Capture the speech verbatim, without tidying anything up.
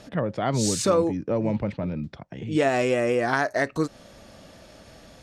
character. I haven't watched so, One, Piece, uh, One Punch Man in time. Yeah, yeah, yeah. Because